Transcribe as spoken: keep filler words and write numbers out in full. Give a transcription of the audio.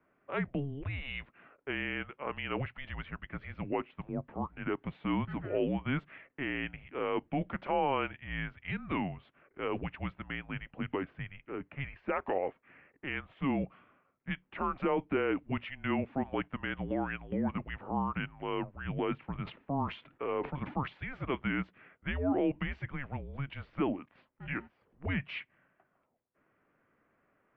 I believe, and I mean, I wish B J was here because he's watched the more pertinent episodes of all of this, and uh, Bo-Katan is in those, uh, which was the main lady played by Sadie, uh, Katie Sackhoff, and so it turns out that what you know from like the Mandalorian lore that we've heard and uh, realized for this first, uh, for the first season of this, they were all basically religious zealots. Yes, which